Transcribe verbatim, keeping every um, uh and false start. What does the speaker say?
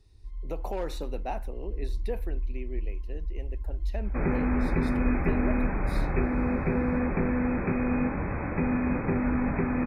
The course of the battle is differently related in the contemporaneous historical records.